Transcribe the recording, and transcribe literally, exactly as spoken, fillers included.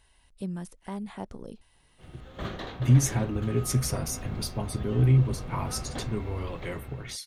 it must end happily. These had limited success and responsibility was passed to the Royal Air Force.